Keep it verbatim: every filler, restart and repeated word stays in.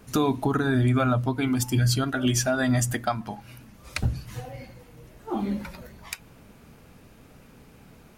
Esto ocurre debido a la poca investigación realizada en este campo.